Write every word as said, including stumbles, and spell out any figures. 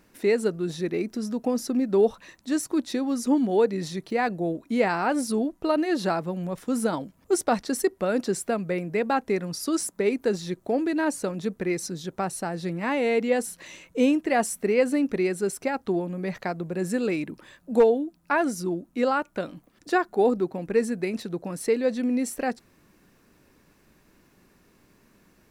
Defesa dos Direitos do Consumidor discutiu os rumores de que a Gol e a Azul planejavam uma fusão. Os participantes também debateram suspeitas de combinação de preços de passagem aéreas entre as três empresas que atuam no mercado brasileiro: Gol, Azul e Latam. De acordo com o presidente do Conselho Administrativo